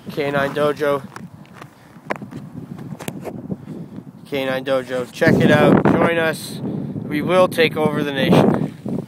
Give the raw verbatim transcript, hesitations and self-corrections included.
Canine Dojo. Canine Dojo. Check it out. Join us. We will take over the nation.